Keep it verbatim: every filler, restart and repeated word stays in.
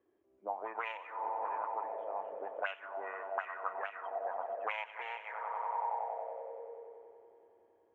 Non vedo i allenatori che sono subentrati che stanno cambiando il sistema di gioco.